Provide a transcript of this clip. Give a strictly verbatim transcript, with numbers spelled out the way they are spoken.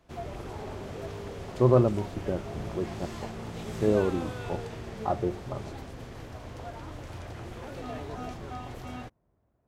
Toda la música compuesta por Theory of a Deadman.